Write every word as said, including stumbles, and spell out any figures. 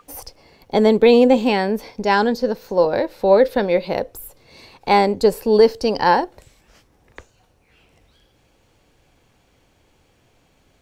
And then bringing the hands down into the floor, forward from your hips, and just lifting up.